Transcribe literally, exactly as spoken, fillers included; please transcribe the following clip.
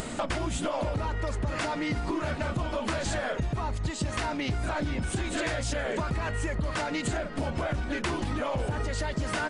Za późno, lato z parkami, w górach nad wodą w lesie. Bawcie się z nami, zanim przyjdzie jesień. Wakacje kochani, ciepło, pewnie dudnią. Zacieszajcie z nami.